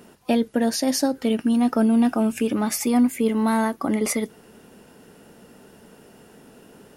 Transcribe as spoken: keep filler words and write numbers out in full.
El proceso termina con una confirmación firmada con el certificado de nulidad.